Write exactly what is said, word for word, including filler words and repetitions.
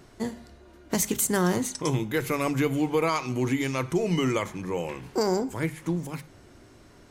Was gibt's Neues? Oh, gestern haben sie ja wohl beraten, wo sie ihren Atommüll lassen sollen. Oh. Weißt du, was